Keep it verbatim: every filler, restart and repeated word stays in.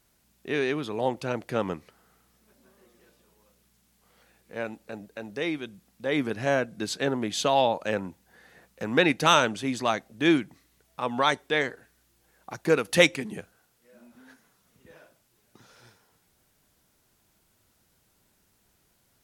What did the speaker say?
It, it was a long time coming. And and and David David had this enemy Saul, and and many times he's like, dude, I'm right there. I could have taken you. Yeah. Yeah.